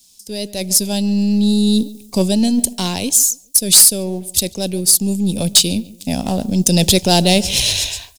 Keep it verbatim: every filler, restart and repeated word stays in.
To je takzvaný covenant eyes, což jsou v překladu smluvní oči, jo, ale oni to nepřekládají.